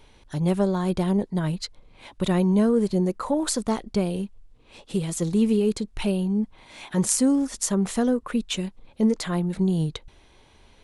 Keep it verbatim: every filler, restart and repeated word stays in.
I never lie down at night, but I know that in the course of that day he has alleviated pain and soothed some fellow creature in the time of need.